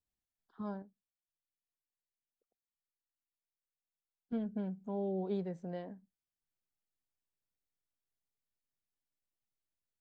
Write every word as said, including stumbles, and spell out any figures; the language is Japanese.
はい。うんうん。おー、いいですね。